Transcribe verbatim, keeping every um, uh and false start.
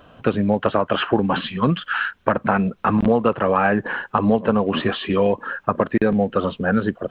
i moltes altres formacions, per tant, amb molt de treball, amb molta negociació, a partir de moltes esmenes, i per